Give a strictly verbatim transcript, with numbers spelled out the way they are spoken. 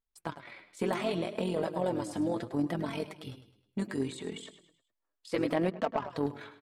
sillä heille ei ole olemassa muuta kuin tämä hetki, nykyisyys. Se, mitä nyt tapahtuu,